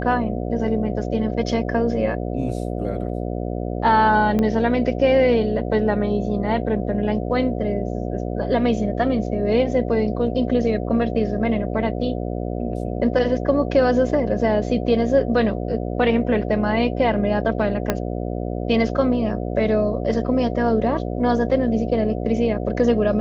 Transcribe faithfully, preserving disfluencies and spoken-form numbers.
caben, los alimentos tienen fecha de caducidad. Mm, claro. Ah, no es solamente que la, pues, la medicina de pronto no la encuentres, es- la, la medicina también se ve, se puede inclu- inclusive convertirse en veneno para ti. Ujú. Entonces, ¿cómo qué vas a hacer? O sea, si tienes, eh, bueno, eh, por ejemplo, el tema de quedarme atrapada en la casa. Tienes comida, pero esa comida te va a durar, no vas a tener ni siquiera electricidad porque seguramente